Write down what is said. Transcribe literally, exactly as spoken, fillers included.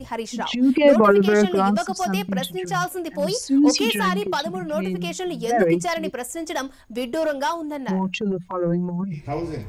హరీష్ రావు నోటిఫికేషన్లు ఇవ్వకపోతే ప్రశ్నించాల్సింది పోయి ఒకేసారి పదమూడు నోటిఫికేషన్లు ఎందుకు ఇచ్చారని ప్రశ్నించడం విడ్డూరంగా ఉందన్నారు.